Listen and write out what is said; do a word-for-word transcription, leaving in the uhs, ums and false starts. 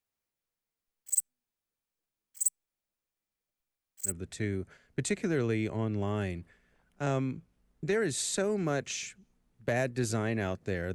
of the two, particularly online. Um, there is so much bad design out there